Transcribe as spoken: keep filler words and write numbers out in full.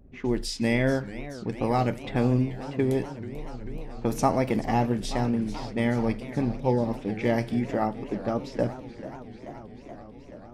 short snare with a lot of tone to it. So it's not like an average sounding snare, like you couldn't pull off a Jack U drop with a dubstep